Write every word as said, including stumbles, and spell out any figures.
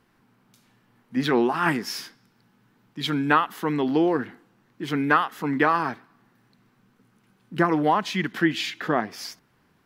These are lies. These are not from the Lord. These are not from God. God wants you to preach Christ.